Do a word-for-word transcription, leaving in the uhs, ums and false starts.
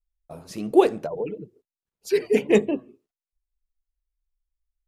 cincuenta, boludo. Sí.